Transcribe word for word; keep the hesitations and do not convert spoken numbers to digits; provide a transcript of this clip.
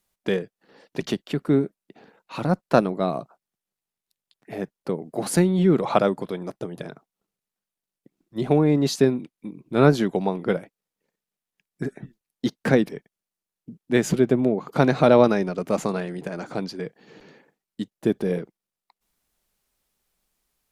て、で、結局、払ったのが、えっと、ごせんユーロ払うことになったみたいな。日本円にしてななじゅうごまんぐらい。でいっかいで。で、それでもう金払わないなら出さないみたいな感じで言ってて、